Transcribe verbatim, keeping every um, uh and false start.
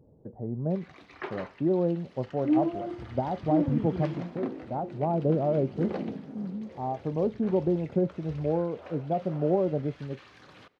entertainment, for a feeling, or for an uplift. That's why people come to church. That's why they are a Christian. Uh, for most people, being a Christian is more is nothing more than just an